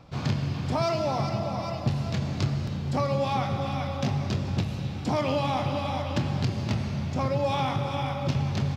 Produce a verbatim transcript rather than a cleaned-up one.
Total War. Total War. Total War. Total War.